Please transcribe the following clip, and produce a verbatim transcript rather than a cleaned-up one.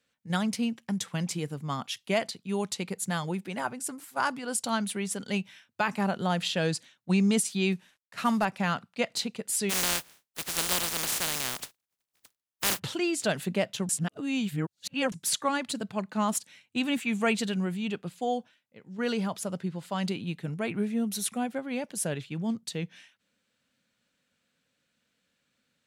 nineteenth and twentieth of March. Get your tickets now. We've been having some fabulous times recently, back out at live shows. We miss you. Come back out. Get tickets soon, because a lot of them are selling out. And please don't forget to subscribe to the podcast. Even if you've rated and reviewed it before, it really helps other people find it. You can rate, review, and subscribe for every episode if you want to.